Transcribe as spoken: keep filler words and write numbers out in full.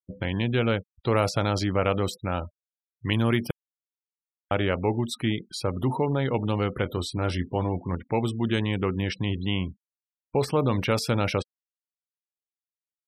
nedele, ktorá sa nazýva Radostná. Minorita Mária Bogucký sa v duchovnej obnove preto snaží ponúknuť povzbudenie do dnešných dní. V poslednom čase naša